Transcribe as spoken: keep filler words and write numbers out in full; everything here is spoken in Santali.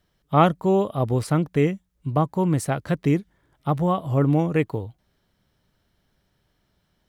ᱟᱨᱠᱚ ᱟᱵᱚ ᱥᱟᱝᱛᱮ ᱵᱟᱠᱚ ᱢᱮᱥᱟᱜ ᱠᱷᱟᱹᱛᱤᱨ ᱟᱵᱚᱣᱟᱜ ᱦᱚᱲᱢᱚ ᱨᱮᱠᱚ